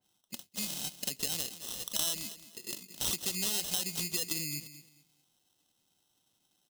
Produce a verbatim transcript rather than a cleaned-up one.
I got it. Um, so from Norris, how did you get in